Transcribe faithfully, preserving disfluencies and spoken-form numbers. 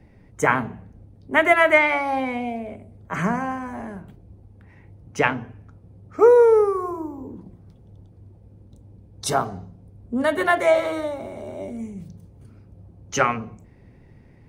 じゃん。なでなでー。あはー。じゃん。ふー。じゃん。なでなでー。じゃん。